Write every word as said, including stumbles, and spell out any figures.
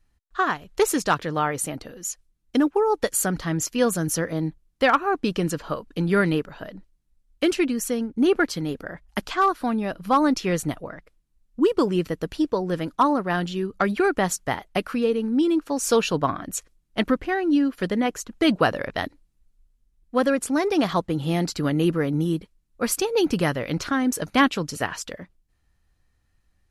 Hi, this is Doctor Laurie Santos. In a world that sometimes feels uncertain, there are beacons of hope in your neighborhood. Introducing Neighbor to Neighbor, a California volunteers network. We believe that the people living all around you are your best bet at creating meaningful social bonds and preparing you for the next big weather event. Whether it's lending a helping hand to a neighbor in need or standing together in times of natural disaster,